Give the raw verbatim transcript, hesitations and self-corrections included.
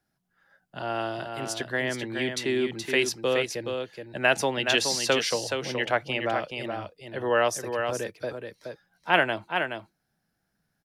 Uh, Instagram, Instagram and YouTube and, YouTube and Facebook, and, Facebook and, and that's only and that's just only social, just social when you're talking when you're about, talking you know, about you know, everywhere else everywhere they can else put, they it, can but, put it. But I don't know. I don't know.